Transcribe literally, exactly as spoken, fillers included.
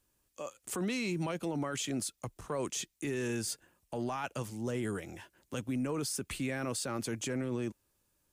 uh, for me, Michael Omartian's approach is a lot of layering. Like we notice the piano sounds are generally